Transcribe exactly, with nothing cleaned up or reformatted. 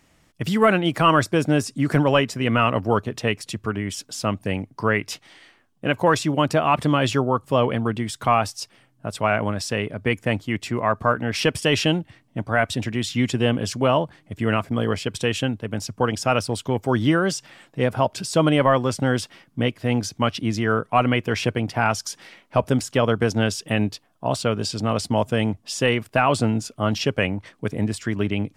If you run an e-commerce business, you can relate to the amount of work it takes to produce something great. And of course, you want to optimize your workflow and reduce costs. That's why I want to say a big thank you to our partner, ShipStation, and perhaps introduce you to them as well. If you're not familiar with ShipStation, they've been supporting Side Hustle School for years. They have helped so many of our listeners make things much easier, automate their shipping tasks, help them scale their business, and also, this is not a small thing, save thousands on shipping with industry-leading